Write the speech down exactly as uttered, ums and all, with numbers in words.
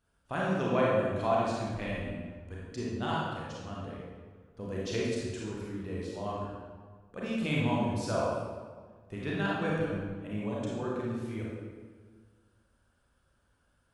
Finally the white man caught his companion, but did not catch Monday, though they chased him two or three days longer. But he came home himself. They did not whip him, and he went to work in the field.